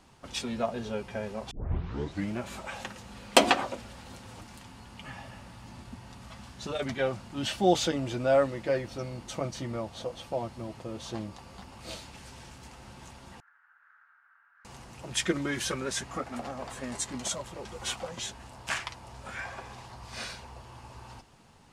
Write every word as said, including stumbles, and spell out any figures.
Actually, that is okay, that's rubbery enough. So there we go, there was four seams in there and we gave them twenty mil, so that's five mil per seam. I'm just going to move some of this equipment out of here to give myself a little bit of space.